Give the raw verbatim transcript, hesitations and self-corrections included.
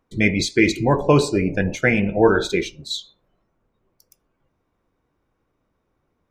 may be spaced more closely than train order stations.